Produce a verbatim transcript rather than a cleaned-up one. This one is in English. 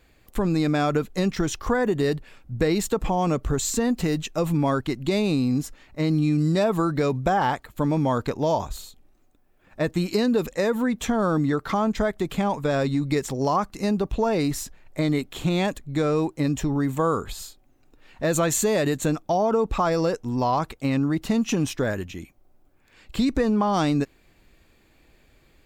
from the amount of interest credited based upon a percentage of market gains, and you never go back from a market loss. At the end of every term, your contract account value gets locked into place and it can't go into reverse. As I said, it's an autopilot lock and retention strategy. Keep in mind that